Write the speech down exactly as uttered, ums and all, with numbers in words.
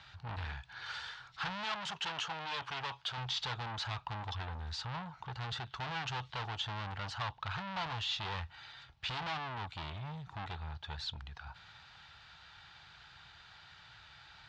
네. 한명숙 전 총리의 불법 정치자금 사건과 관련해서 그 당시 돈을 줬다고 증언을 한 사업가 한만호 씨의 비명록이 공개가 되었습니다.